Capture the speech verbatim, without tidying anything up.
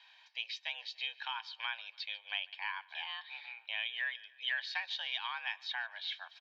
these things do cost money to make happen. Yeah. Mm-hmm. You know, you're you're essentially on that service for